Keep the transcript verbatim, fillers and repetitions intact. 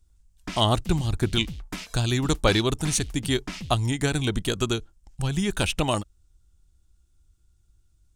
Art മാർക്കറ്റിൽ കലയുടെ പരിവർത്തനശക്തിക്ക് അംഗീകാരം ലഭിക്കാത്തത് വലിയ കഷ്ടമാണ്.